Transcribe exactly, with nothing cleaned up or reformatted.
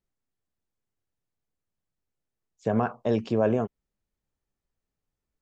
Se llama el Kybalión.